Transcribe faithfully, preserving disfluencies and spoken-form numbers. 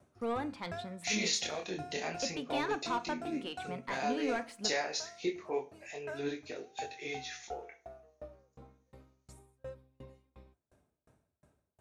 Cruel Intentions. She started dancing it began on a pop-up engagement at ballet, New York's jazz, hip-hop, and lyrical at age four.